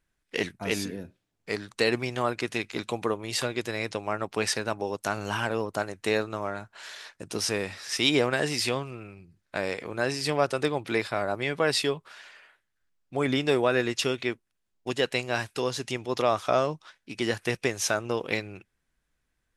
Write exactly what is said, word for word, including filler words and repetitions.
El, Así el, es. el término al que te, que el compromiso al que tenés que tomar no puede ser tampoco tan largo, tan eterno, ¿verdad? Entonces, sí, es una decisión, eh, una decisión bastante compleja, ¿verdad? A mí me pareció muy lindo igual el hecho de que vos ya tengas todo ese tiempo trabajado y que ya estés pensando